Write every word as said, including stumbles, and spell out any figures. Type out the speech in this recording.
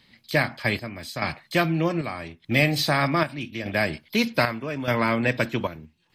จากภัยธรรมชาติจํานวนหลายแม้นสามารถหลีกเลี่ยงได้ติดตามด้วยเมืองลาวในปัจจุบัน